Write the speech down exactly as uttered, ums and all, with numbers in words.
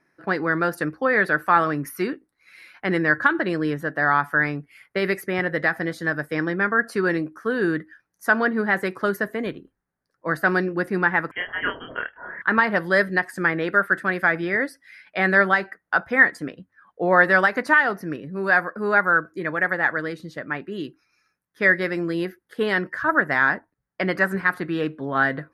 point where most employers are following suit. And in their company leaves that they're offering, they've expanded the definition of a family member to include someone who has a close affinity or someone with whom I have a... I might have lived next to my neighbor for twenty-five years and they're like a parent to me, or they're like a child to me, whoever, whoever, you know, whatever that relationship might be. Caregiving leave can cover that. And it doesn't have to be a blood